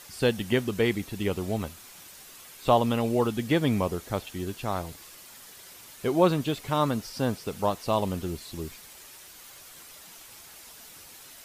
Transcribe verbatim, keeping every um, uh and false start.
said to give the baby to the other woman. Solomon awarded the giving mother custody of the child. It wasn't just common sense that brought Solomon to this solution.